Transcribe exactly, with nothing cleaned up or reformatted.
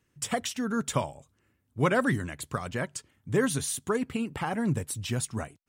Textured or tall, whatever your next project, there's a spray paint pattern that's just right.